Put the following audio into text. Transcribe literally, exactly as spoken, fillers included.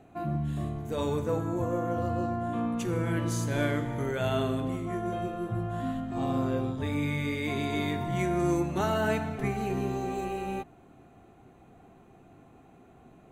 Though the world turns around you, I'll leave you my peace.